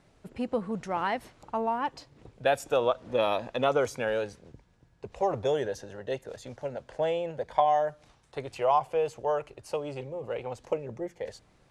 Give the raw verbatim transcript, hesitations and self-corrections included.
People who drive a lot? That's the, the another scenario is the portability of this is ridiculous. You can put it in the plane, the car, take it to your office, work. It's so easy to move, right? You can almost put it in your briefcase.